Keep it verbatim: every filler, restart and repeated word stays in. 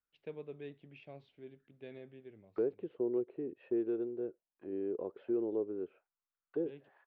Kitaba da belki bir şans verip bir deneyebilirim aslında. Belki sonraki şeylerinde e, aksiyon olabilir. De Belki